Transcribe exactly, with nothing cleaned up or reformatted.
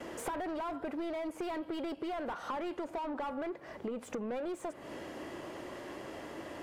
Sudden love between N C and P D P and the hurry to form government leads to many